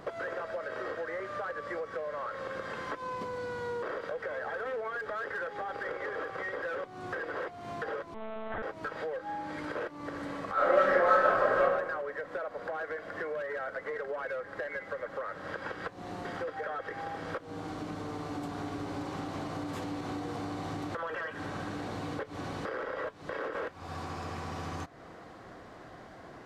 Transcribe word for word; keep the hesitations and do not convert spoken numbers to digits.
Pick up on the two forty-eight side to see what's going on. Okay, I know linebackers are not being used as means that report. Right now, we just set up a five inch to a, uh, a gate of wide extending from the front. Still copy. Come on, Kenny.